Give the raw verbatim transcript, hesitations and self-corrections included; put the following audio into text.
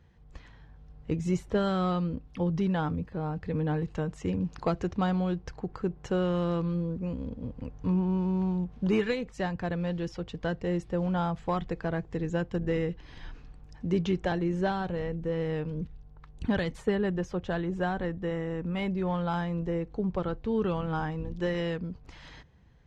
Există o dinamică a criminalității, cu atât mai mult cu cât uh, direcția în care merge societatea este una foarte caracterizată de digitalizare, de rețele de socializare, de mediu online, de cumpărături online, de